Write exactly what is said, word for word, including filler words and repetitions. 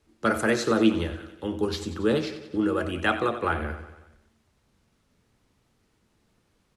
Prefereix la vinya, on constitueix una veritable plaga.